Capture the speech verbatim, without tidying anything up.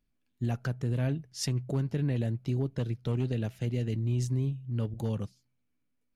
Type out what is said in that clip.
La catedral se encuentra en el antiguo territorio de la Feria de Nizhni Nóvgorod.